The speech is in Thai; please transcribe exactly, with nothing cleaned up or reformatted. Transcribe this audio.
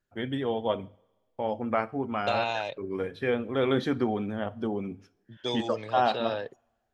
เว็บวิดีโอก่อนพอคุณบาสพูดมาได้ดูเลยเชื่องเรื่องเรื่องชื่อดูนนะครับดูนดูมีสองนครับภาคใช่เนาะ